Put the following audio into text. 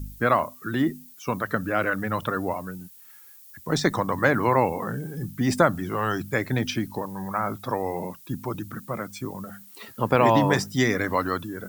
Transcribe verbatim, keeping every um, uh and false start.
però lì sono da cambiare almeno tre uomini. E poi secondo me loro in pista hanno bisogno di tecnici con un altro tipo di preparazione, no, però... e di mestiere, voglio dire.